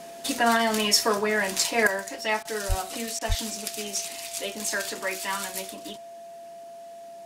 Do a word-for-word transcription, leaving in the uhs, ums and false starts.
Keep an eye on these for wear and tear, because after a few sessions with these, they can start to break down and they can eat.